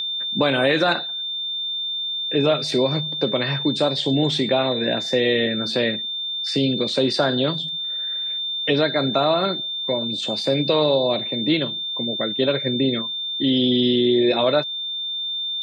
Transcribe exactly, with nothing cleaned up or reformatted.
Bueno, ella, ella, si vos te pones a escuchar su música de hace, no sé, cinco o seis años, ella cantaba con su acento argentino, como cualquier argentino. Y ahora